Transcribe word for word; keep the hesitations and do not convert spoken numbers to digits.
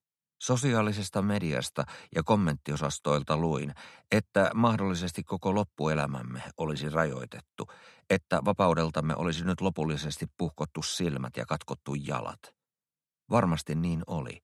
Sosiaalisesta mediasta ja kommenttiosastoilta luin, että mahdollisesti koko loppuelämämme olisi rajoitettu, että vapaudeltamme olisi nyt lopullisesti puhkottu silmät ja katkottu jalat. Varmasti niin oli.